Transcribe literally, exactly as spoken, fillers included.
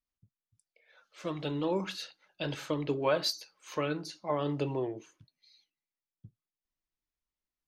From the north and from the west, friends are on the move.